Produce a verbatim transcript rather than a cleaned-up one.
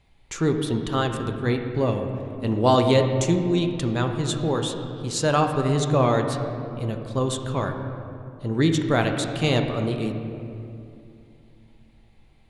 troops in time for the great blow, and while yet too weak to mount his horse, he set off with his guards in a close cart, and reached Braddock's camp on the eighth.